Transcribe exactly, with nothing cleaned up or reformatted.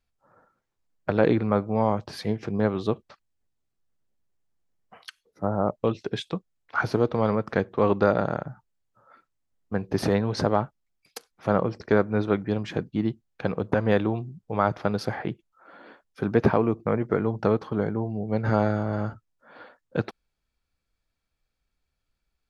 ألاقي المجموع تسعين في المية بالظبط. فقلت قشطة. حاسبات ومعلومات كانت واخدة من تسعين وسبعة، فأنا قلت كده بنسبة كبيرة مش هتجيلي. كان قدامي علوم ومعهد فن صحي. في البيت حاولوا يقنعوني بعلوم، طب ادخل علوم ومنها